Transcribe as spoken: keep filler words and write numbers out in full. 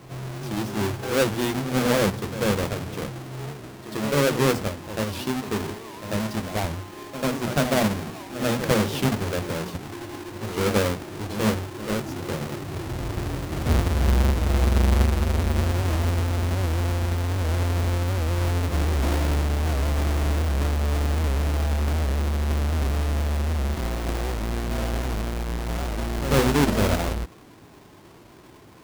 其实我已经默默地准备了很久，准备的过程很辛苦、很紧张，但是看到你那一刻幸福的表情，我觉得不错，都值得。